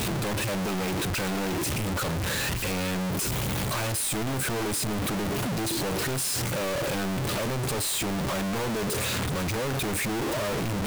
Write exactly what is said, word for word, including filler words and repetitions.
don't have the way to generate income. And I assume if you're listening to the, this podcast, uh, and I don't assume, I know that majority of you are into